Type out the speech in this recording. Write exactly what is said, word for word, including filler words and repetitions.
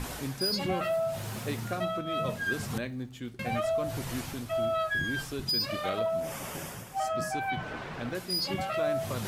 In terms of a company of this magnitude and its contribution to research and development specifically, and that includes client funding.